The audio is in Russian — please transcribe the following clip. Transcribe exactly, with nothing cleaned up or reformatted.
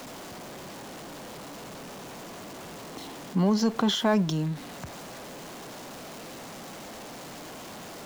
музыка шаги